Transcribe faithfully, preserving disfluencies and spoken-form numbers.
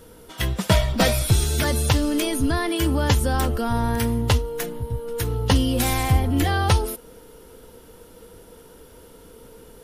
But, but soon his money was all gone.